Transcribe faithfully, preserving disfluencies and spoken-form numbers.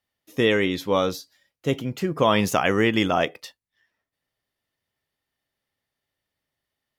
theories was taking two coins that I really liked,